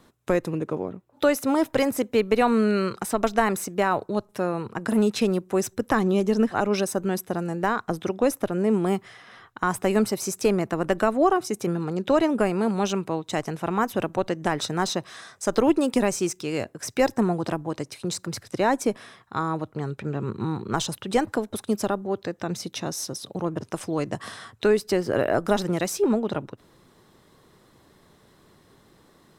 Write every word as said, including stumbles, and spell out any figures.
по этому договору. То есть мы, в принципе, берем, освобождаем себя от ограничений по испытанию ядерных оружий, с одной стороны, да, а с другой стороны мы остаемся в системе этого договора, в системе мониторинга, и мы можем получать информацию, работать дальше. Наши сотрудники, российские эксперты могут работать в техническом секретариате. Вот у меня, например, наша студентка, выпускница, работает там сейчас у Роберта Флойда. То есть граждане России могут работать.